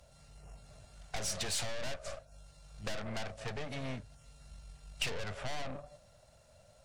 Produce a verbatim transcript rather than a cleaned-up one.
از جسارت در مرتبه‌ای که عرفان